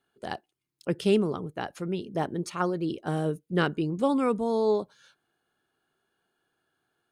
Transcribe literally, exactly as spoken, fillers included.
that, or came along with that for me, that mentality of not being vulnerable,